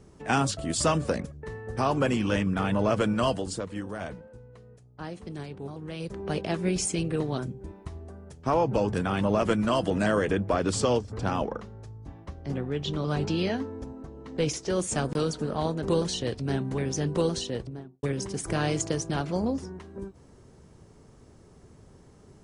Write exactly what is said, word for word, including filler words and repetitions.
Ask you something. How many lame nine eleven novels have you read? I've been eyeball raped by every single one. How about a nine eleven novel narrated by the South Tower? An original idea? They still sell those with all the bullshit memoirs and bullshit memoirs disguised as novels?